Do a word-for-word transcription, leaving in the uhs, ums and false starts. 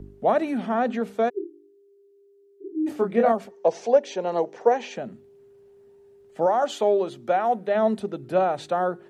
Why do you hide your face? Forget our affliction and oppression. For our soul is bowed down to the dust. Our